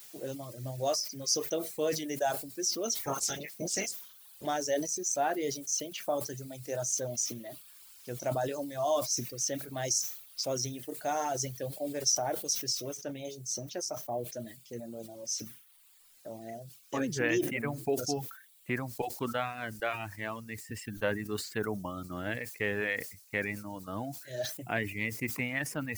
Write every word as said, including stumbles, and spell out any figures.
eu não, eu não gosto, não sou tão fã de lidar com pessoas, porque elas são difíceis, mas é necessário e a gente sente falta de uma interação assim, né? Porque eu trabalho home office, estou sempre mais sozinho por casa, então conversar com as pessoas também a gente sente essa falta, né? Querendo ou não, assim. Então é... Pois é, tira um pouco... Tira um pouco da, da real necessidade do ser humano, né? Quer, querendo ou não, é. a gente tem essa